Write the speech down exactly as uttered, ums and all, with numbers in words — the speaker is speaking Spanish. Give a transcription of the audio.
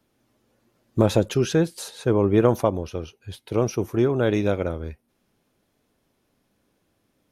Massachusetts se volvieron famosos; Strong sufrió una herida grave.